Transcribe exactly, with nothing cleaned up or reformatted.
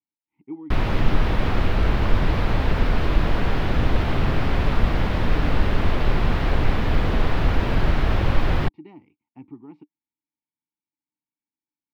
It works. Today at Progressive.